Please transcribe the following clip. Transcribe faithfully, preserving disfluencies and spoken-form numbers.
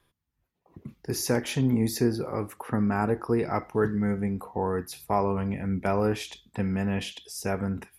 The section uses of chromatically upward moving chords following embellished diminished seventh